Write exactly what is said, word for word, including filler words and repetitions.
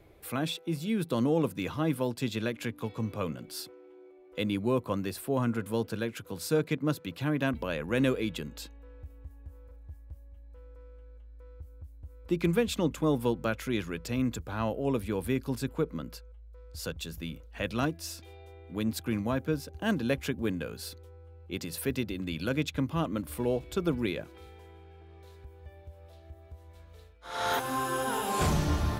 Flash is used on all of the high-voltage electrical components. Any work on this four hundred volt electrical circuit must be carried out by a Renault agent. The conventional twelve volt battery is retained to power all of your vehicle's equipment, such as the headlights, windscreen wipers and electric windows. It is fitted in the luggage compartment floor to the rear.